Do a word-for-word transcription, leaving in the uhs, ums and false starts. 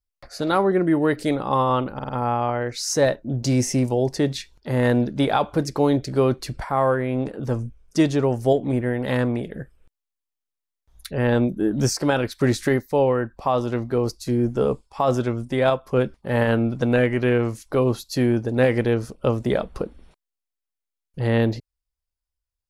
So now we're going to be working on our set D C voltage, and the output's going to go to powering the digital voltmeter and ammeter. And the schematic's pretty straightforward. Positive goes to the positive of the output, and the negative goes to the negative of the output. And